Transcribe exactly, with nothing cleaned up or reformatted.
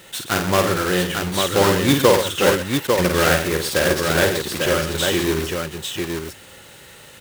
and modern arrangements for youth orchestra in a variety of styles. Delighted to be joined in studio.